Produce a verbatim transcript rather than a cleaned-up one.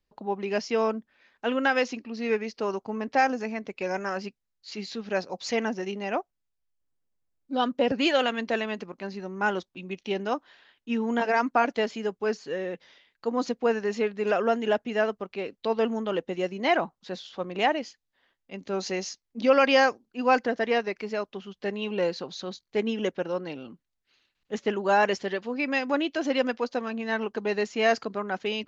como obligación. Alguna vez inclusive he visto documentales de gente que ha ganado así, si sufras obscenas de dinero, lo han perdido lamentablemente porque han sido malos invirtiendo y una gran parte ha sido pues, eh, ¿cómo se puede decir? Dila- Lo han dilapidado porque todo el mundo le pedía dinero, o sea, sus familiares. Entonces, yo lo haría, igual trataría de que sea autosostenible, so- sostenible, perdón, el, este lugar, este refugio. Y me- bonito sería, me he puesto a imaginar lo que me decías, comprar una finca,